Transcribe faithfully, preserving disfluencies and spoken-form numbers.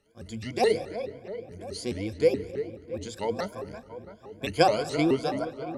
until you died in the city of David, which is called Bethlehem, because he was a